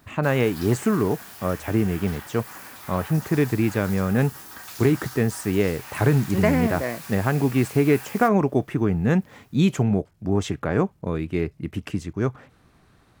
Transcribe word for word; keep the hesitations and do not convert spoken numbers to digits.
하나의 예술로 어, 자리매김했죠. 어, 힌트를 드리자면은 브레이크 댄스의 다른 이름입니다. 네, 네. 네, 한국이 세계 최강으로 꼽히고 있는 이 종목 무엇일까요? 어, 이게 비퀴즈고요.